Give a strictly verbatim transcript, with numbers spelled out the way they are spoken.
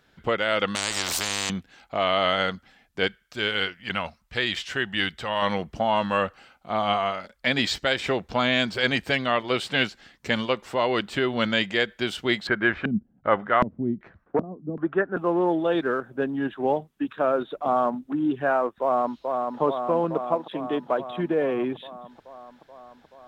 put out a magazine uh, that, uh, you know, pays tribute to Arnold Palmer. Uh, any special plans, anything our listeners can look forward to when they get this week's edition of Golf Week? Well, they'll be getting it a little later than usual because um, we have um, um, postponed the publishing date by two days.